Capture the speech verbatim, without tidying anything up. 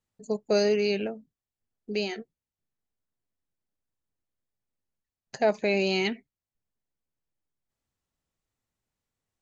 Cocodrilo. Bien. Café, bien.